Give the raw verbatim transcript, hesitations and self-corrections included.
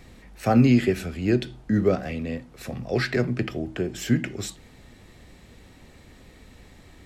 Fanny referiert über eine vom Aussterben bedrohte Südost-